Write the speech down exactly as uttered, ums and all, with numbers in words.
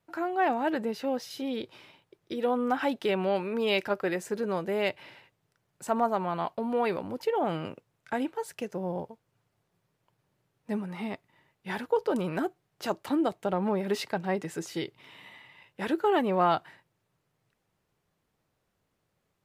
考えはあるでしょうし、いろんな背景も見え隠れするので、さまざまな思いはもちろんありますけど、でもね、やることになっちゃったんだったらもうやるしかないですし、やるからには